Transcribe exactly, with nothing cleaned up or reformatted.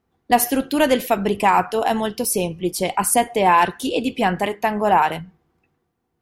La struttura del fabbricato è molto semplice, a sette archi e di pianta rettangolare.